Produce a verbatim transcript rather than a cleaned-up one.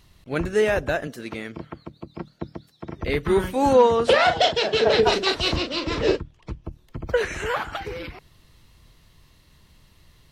When did they add that into the game? April Fools!